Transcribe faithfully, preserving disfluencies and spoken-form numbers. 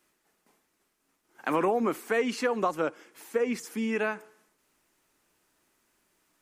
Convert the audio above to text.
En waarom een feestje? Omdat we feest vieren.